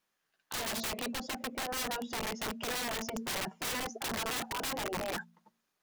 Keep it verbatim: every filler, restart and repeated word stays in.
A los equipos aficionados se les alquilan las instalaciones a toda hora del día.